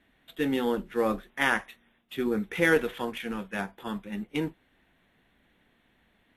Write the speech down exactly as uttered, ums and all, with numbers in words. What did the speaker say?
stimulant drugs act to impair the function of that pump and in